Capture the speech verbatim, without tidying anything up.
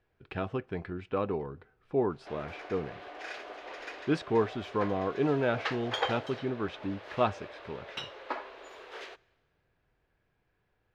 at catholicthinkers.org forward slash donate. This course is from our International Catholic University Classics collection.